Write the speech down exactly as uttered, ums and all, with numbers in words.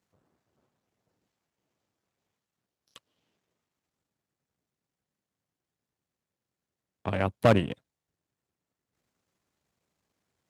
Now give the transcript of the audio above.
あ、やっぱり。